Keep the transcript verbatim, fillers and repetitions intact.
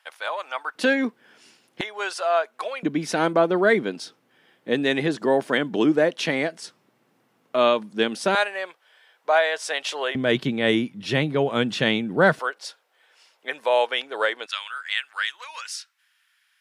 N F L. And number two, he was uh, going to be signed by the Ravens. And then his girlfriend blew that chance of them signing him by essentially making a Django Unchained reference involving the Ravens owner and Ray Lewis.